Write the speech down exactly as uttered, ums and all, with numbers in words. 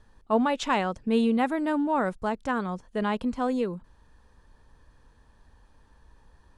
Oh my child, may you never know more of Black Donald than I can tell you.